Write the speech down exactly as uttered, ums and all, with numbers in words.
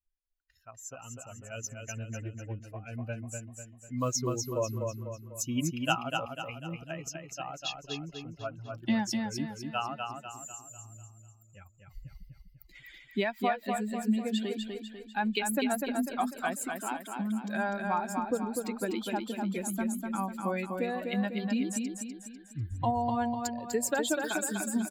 krasse Ansage, ja, ist mir gar nicht mehr gewohnt, vor allem wenn es immer so von zehn Grad auf einunddreißig Grad springt und halt halt über zwölf Grad. Ja, ja, ja. Ja, voll, ja, also es ist mega schräg. Ähm, gestern war es auch dreißig Grad und äh, war super lustig, weil ich hatte von gestern auf heute N R W-Dienst und das war schon krass.